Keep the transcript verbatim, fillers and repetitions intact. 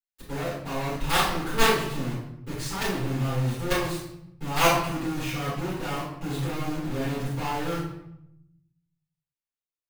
But um, Pop encouraged him, excited him by his voice, while keeping the sharp lookout, his gun ready to fire.